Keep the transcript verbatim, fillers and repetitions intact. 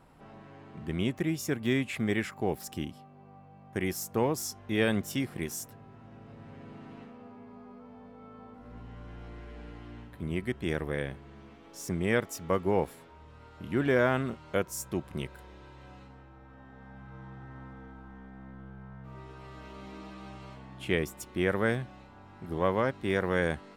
Дмитрий Сергеевич Мережковский. Христос и Антихрист. Книга первая. Смерть богов. Юлиан Отступник. Часть первая. Глава первая.